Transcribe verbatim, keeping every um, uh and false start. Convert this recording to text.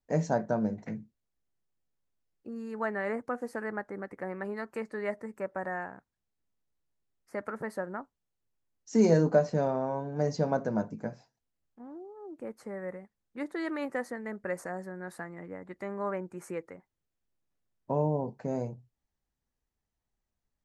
Exactamente. Y bueno, eres profesor de matemáticas. Me imagino que estudiaste que para ser profesor, ¿no? Sí, educación, mención matemáticas. Mm, qué chévere. Yo estudié administración de empresas hace unos años ya. Yo tengo veintisiete. Oh, ok.